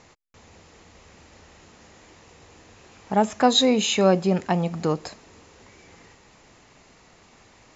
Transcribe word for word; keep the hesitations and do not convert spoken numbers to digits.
расскажи еще один анекдот